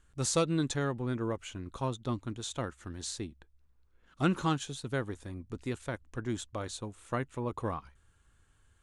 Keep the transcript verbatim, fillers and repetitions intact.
The sudden and terrible interruption caused Duncan to start from his seat, unconscious of everything but the effect produced by so frightful a cry.